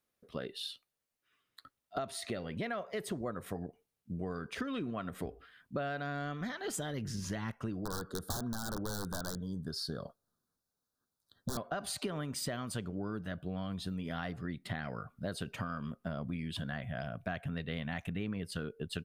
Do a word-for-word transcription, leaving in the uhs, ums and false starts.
place. Upskilling. You know, it's a wonderful word, truly wonderful. But um, how does that exactly work if I'm not aware that I need the skill? You know, upskilling sounds like a word that belongs in the ivory tower. That's a term uh, we use in uh, back in the day in academia. It's a it's a